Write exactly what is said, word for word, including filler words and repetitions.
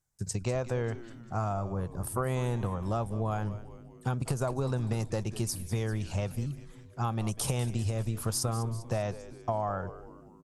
together uh, with a friend or a loved one, um, because I will admit that it gets very heavy, um, and it can be heavy for some that are